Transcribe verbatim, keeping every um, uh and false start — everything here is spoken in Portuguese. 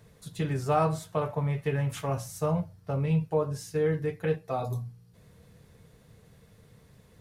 utilizados para cometer a infração também pode ser decretado.